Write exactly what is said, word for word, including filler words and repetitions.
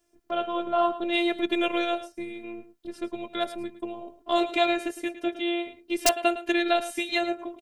para todos lados con ella, porque tiene ruedas y eso como que la hace muy cómodo. Aunque a veces siento que quizás está entre las sillas del